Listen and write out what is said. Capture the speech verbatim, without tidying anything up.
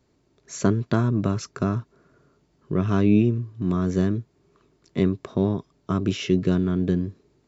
Santha Bhaskar Rahayu Mahzam and Paul Abisheganaden